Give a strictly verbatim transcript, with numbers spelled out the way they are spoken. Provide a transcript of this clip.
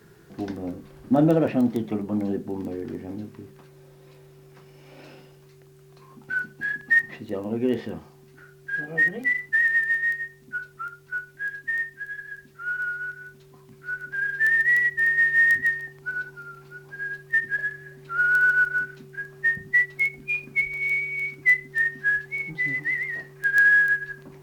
pour me... Ma mère l'a chanté tout le bonheur des paumes, je ne l'ai jamais pu. C'était un regret ça. Un regret?